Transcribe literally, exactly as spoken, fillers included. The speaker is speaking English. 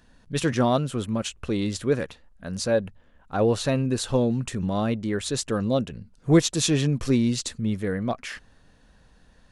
Mister Johns was much pleased with it, and said, "I will send this home to my dear sister in London," which decision pleased me very much.